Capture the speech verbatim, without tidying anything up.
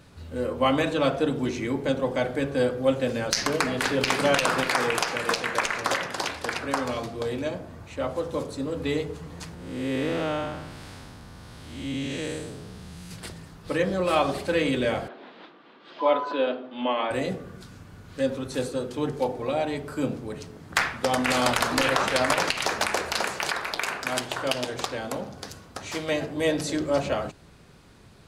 Va merge la Târgu Jiu pentru o carpetă oltenească. Este lucrarea de pe premiul al doilea și a fost obținut de premiul al treilea, scoarță mare pentru țesături populare, Câmpuri. Doamna Mureșteanu, Maricica Mureșteanu, și men mențiu, așa.